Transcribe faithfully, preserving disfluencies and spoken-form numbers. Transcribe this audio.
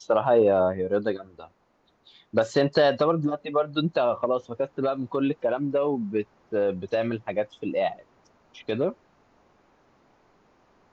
الصراحة هي هي رياضة جامدة. بس انت يعتبر دلوقتي برضو انت خلاص فكست بقى من كل الكلام ده وبت... بتعمل حاجات في القاعد، مش كده؟